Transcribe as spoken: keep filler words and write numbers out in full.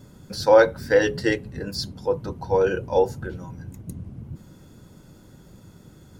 sorgfältig ins Protokoll aufgenommen.